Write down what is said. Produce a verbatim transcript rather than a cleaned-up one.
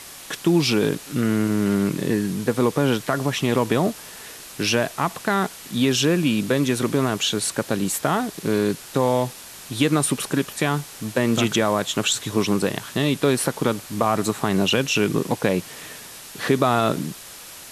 którzy mm, deweloperzy tak właśnie robią, że apka, jeżeli będzie zrobiona przez Catalysta, to jedna subskrypcja będzie tak. działać na wszystkich urządzeniach. Nie? I to jest akurat bardzo fajna rzecz, że okej, okay, chyba